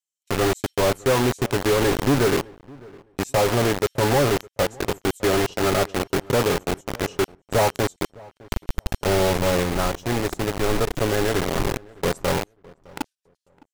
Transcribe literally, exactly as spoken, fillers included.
Kada situacija, mislim da bi oni videli i saznali da to može efikasnije da funkcioniše na način koji treba da funkcioniše, zakonski način, mislim da bi onda promenili ono svoje stavo.